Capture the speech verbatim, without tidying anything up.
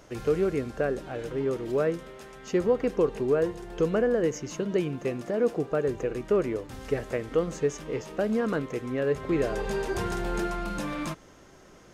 territorio oriental al río Uruguay llevó a que Portugal tomara la decisión de intentar ocupar el territorio, que hasta entonces España mantenía descuidado.